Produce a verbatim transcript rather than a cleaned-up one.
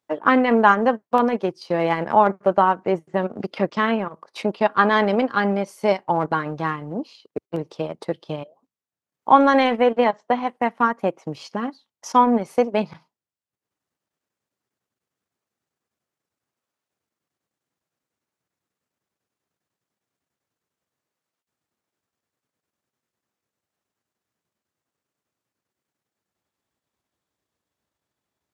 Annemden de bana geçiyor yani. Orada da bizim bir köken yok. Çünkü anneannemin annesi oradan gelmiş ülkeye, Türkiye'ye. Ondan evveliyatı da hep vefat etmişler. Son nesil benim.